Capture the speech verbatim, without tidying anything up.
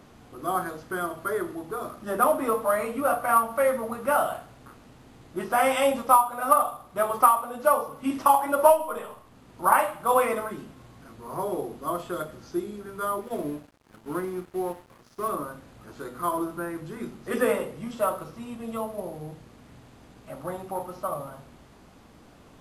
But thou hast found favor with God. Yeah, don't be afraid. You have found favor with God. The same angel talking to her that was talking to Joseph. He's talking to both of them. Right? Go ahead and read. And behold, thou shalt conceive in thy womb and bring forth a son, and shall call his name Jesus. It said, you shall conceive in your womb and bring forth a son,